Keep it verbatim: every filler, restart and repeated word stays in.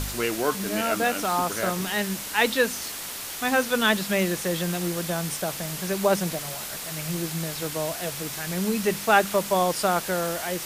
That's the way it worked. No, and that's I'm, I'm awesome. And I just, my husband and I just made a decision that we were done stuffing because it wasn't going to work. I mean, he was miserable every time. And we did flag football, soccer, ice